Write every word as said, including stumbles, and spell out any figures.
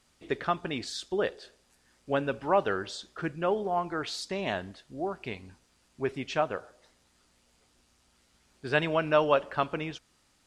The company split when the brothers could no longer stand working with each other. Does anyone know what companies